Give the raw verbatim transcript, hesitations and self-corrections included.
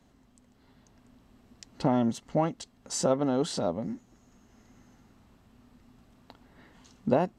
times zero point seven zero seven. That